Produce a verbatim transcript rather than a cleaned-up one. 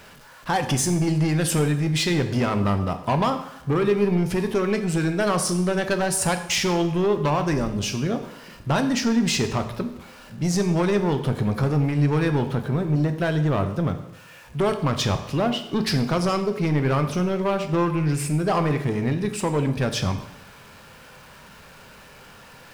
Herkesin bildiği ve söylediği bir şey ya bir yandan da. Ama böyle bir münferit örnek üzerinden aslında ne kadar sert bir şey olduğu daha da iyi anlaşılıyor. Ben de şöyle bir şey taktım. Bizim voleybol takımı, kadın milli voleybol takımı Milletler Ligi vardı değil mi? Dört maç yaptılar. Üçünü kazandık. Yeni bir antrenör var. Dördüncüsünde de Amerika'ya yenildik. Son olimpiyat şampiyonu.